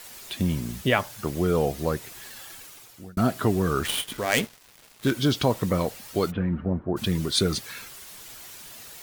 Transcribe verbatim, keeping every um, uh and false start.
team. Yeah. The will, like we're not coerced. Right. Just talk about what James one fourteen, which says,